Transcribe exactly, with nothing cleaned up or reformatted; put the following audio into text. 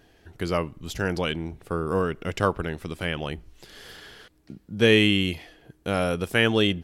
because I was translating for, or interpreting for the family. They, uh, the family